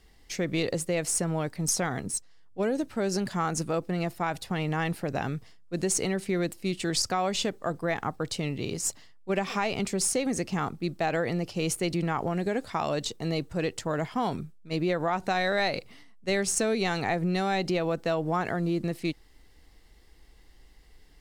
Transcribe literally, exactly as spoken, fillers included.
contribute as they have similar concerns. What are the pros and cons of opening a five twenty-nine for them? Would this interfere with future scholarship or grant opportunities? Would a high-interest savings account be better in the case they do not want to go to college and they put it toward a home, maybe a Roth I R A? They are so young, I have no idea what they'll want or need in the future.